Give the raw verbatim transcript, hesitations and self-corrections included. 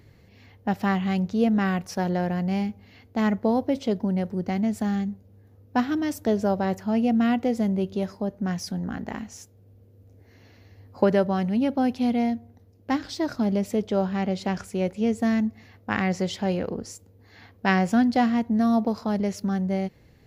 و فرهنگی مردسالارانه در باب چگونه بودن زن و هم از قضاوت‌های مرد زندگی خود مسئول مانده است. خدابانوی باکره بخش خالص جوهر شخصیتی زن و ارزش‌های اوست و از آن جهت ناب و خالص مانده